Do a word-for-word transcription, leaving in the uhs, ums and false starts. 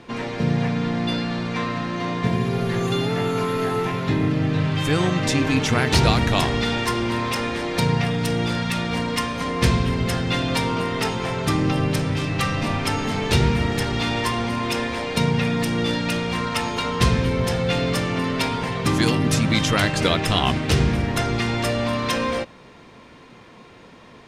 film t v tracks dot com. film t v tracks dot com.